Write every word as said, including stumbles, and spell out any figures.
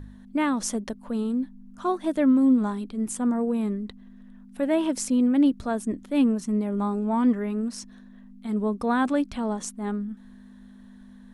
"Now," said the Queen, "call hither Moonlight and Summer Wind, for they have seen many pleasant things in their long wanderings, and will gladly tell us them."